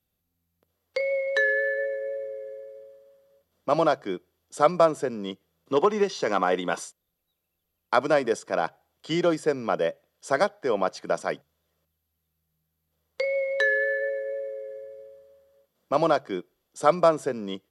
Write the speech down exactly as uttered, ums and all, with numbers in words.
まもなくさんばん線に上り列車が参ります。危ないですから黄色い線まで下がってお待ちください。まもなくさんばん線に